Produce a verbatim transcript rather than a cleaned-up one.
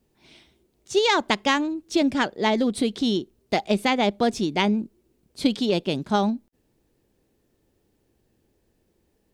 只要逐工正确来入喙齿，就会使来保持咱喙齿的健康。